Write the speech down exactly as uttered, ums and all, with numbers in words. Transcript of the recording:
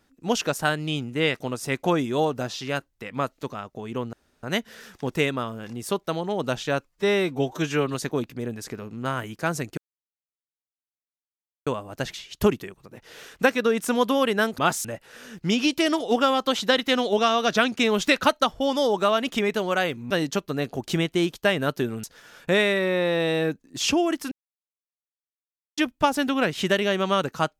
もしくはさんにんでこのせこいを出し合って、まあとかこういろんなね、もうテーマに沿ったものを出し合って極上のせこい決めるんですけど、まあいかんせん今日は私一人ということで、だけどいつも通りなんかますね、右手の小川と左手の小川がじゃんけんをして勝った方の小川に決めてもらい、まあ、ちょっとねこう決めていきたいなというのです。えー、勝率じゅっパーセントぐらい左が今まで勝っ